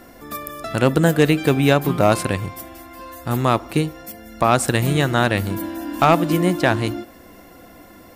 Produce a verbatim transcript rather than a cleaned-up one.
रब न करे कभी आप उदास रहें, हम आपके पास रहें या ना रहें, आप जिन्हें चाहें